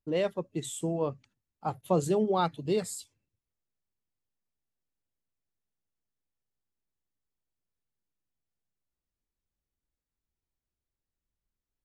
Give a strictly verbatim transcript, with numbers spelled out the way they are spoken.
leva a pessoa a fazer um ato desse?